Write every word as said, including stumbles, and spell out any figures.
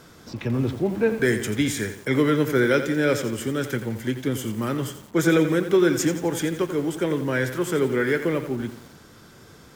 y que no les cumplen. De hecho, dice, el gobierno federal tiene la solución a este conflicto en sus manos, pues el aumento del cien por ciento que buscan los maestros se lograría con la publicación